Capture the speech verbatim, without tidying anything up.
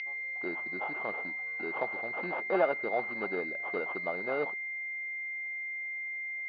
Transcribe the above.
Et c'est de ce principe, le cent soixante-six est la référence du modèle, soit la Submariner